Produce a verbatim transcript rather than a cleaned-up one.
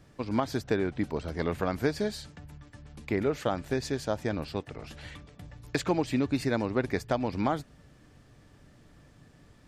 más estereotipos hacia los franceses que los franceses hacia nosotros. Es como si no quisiéramos ver que estamos más